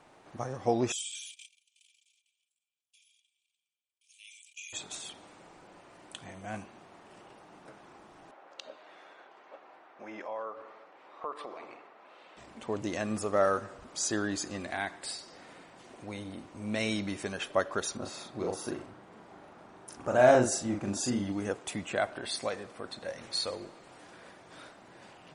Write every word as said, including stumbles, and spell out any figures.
by your Holy Spirit. Jesus. Amen. We are hurtling toward the ends of our series in Acts. We may be finished by Christmas. We'll see. But as you can see, we have two chapters slated for today. So